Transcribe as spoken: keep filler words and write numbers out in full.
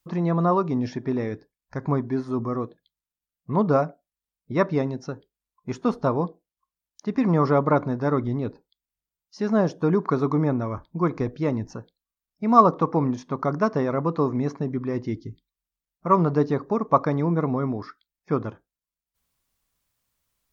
внутренние монологи не шепеляют, как мой беззубый рот. Ну да, я пьяница. И что с того? Теперь мне уже обратной дороги нет. Все знают, что Любка Загуменнова – горькая пьяница. И мало кто помнит, что когда-то я работал в местной библиотеке. Ровно до тех пор, пока не умер мой муж, Федор.